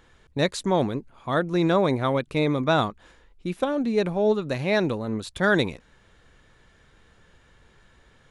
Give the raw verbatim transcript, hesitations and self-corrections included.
Next moment, hardly knowing how it came about, he found he had hold of the handle and was turning it.